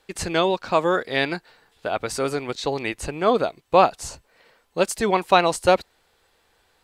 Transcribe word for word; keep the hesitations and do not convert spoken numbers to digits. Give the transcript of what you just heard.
Need to know we'll cover in the episodes in which you'll need to know them. But let's do one final step.